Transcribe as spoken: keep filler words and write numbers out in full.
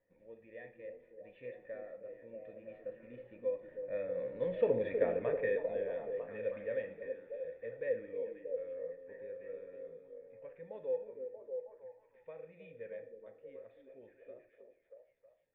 vuol dire anche ricerca dal punto di vista stilistico, eh, non solo musicale, ma anche eh, ma nell'abbigliamento. Eh, è bello eh, poter eh, in qualche modo far rivivere a chi ascolta